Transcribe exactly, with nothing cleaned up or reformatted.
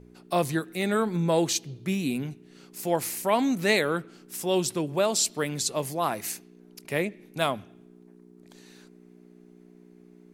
of your innermost being, for from there flows the well springs of life. Okay? Now,